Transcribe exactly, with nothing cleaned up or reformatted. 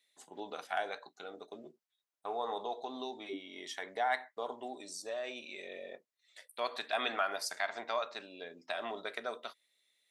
في ردود افعالك والكلام ده كله. هو الموضوع كله بيشجعك برضو ازاي تقعد تتامل مع نفسك. عارف انت وقت التامل ده كده وتاخد